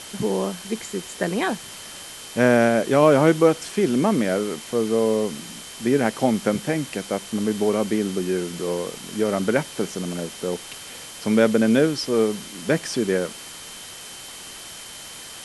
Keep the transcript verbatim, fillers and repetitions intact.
på Riksutställningar? Eh, ja, jag har ju börjat filma mer för att det är det här content-tänket att man vill både ha bild och ljud och göra en berättelse när man är ute. Och som webben är nu så växer ju det